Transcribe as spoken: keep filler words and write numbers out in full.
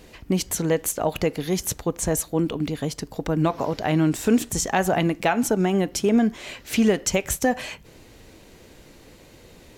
Nicht zuletzt auch der Gerichtsprozess rund um die rechte Gruppe Knockout einundfünfzig. Also eine ganze Menge Themen, viele Texte.